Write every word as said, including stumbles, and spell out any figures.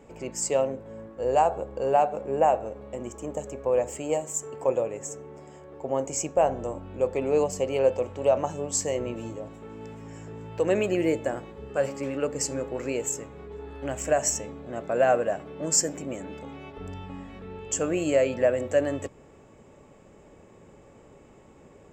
Inscripción Lab, Lab, Lab en distintas tipografías y colores, como anticipando lo que luego sería la tortura más dulce de mi vida. Tomé mi libreta para escribir lo que se me ocurriese, una frase, una palabra, un sentimiento. Llovía y la ventana entre